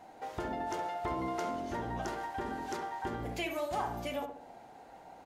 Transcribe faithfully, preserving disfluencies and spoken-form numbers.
But they roll up, they don't...